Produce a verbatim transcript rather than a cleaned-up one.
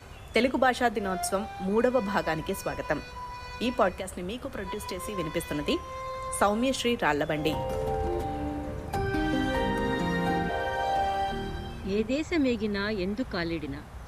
తెలుగు భాషా దినోత్సవం మూడవ భాగానికి స్వాగతం. ఈ పాడ్కాస్ట్ని మీకు ప్రొడ్యూస్ చేసి వినిపిస్తున్నది సౌమ్యశ్రీ రాళ్లబండి. ఏ దేశమేగినా ఎందు కాలిడినా